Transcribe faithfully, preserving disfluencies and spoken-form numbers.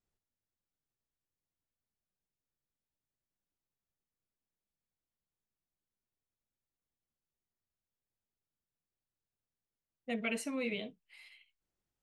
Me parece muy bien.